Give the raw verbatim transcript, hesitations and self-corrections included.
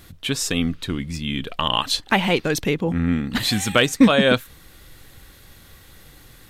just seem to exude art. I hate those people. Mm. She's the bass player